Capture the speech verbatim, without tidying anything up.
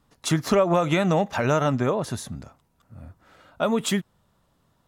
질투라고 하기엔 너무 발랄한데요. 하셨습니다. 아니 뭐 질